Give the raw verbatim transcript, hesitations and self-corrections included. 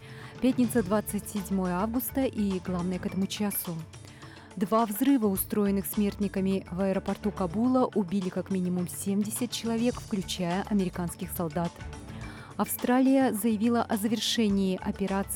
Пятница, двадцать седьмое августа, и главное к этому часу. Два взрыва, устроенных смертниками в аэропорту Кабула, убили как минимум семьдесят человек, включая американских солдат. Австралия заявила о завершении операции